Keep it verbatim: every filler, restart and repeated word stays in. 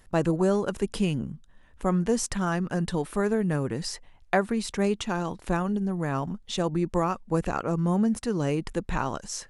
by the will of the king. From this time until further notice, every stray child found in the realm shall be brought without a moment's delay to the palace.